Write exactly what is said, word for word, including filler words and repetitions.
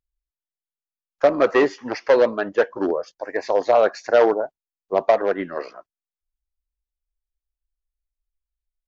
Tanmateix, no es poden menjar crues perquè se'ls ha d'extreure la part verinosa.